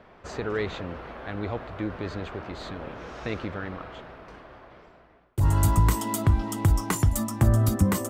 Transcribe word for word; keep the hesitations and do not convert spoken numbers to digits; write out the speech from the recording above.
consideration, and we hope to do business with you soon. Thank you very much.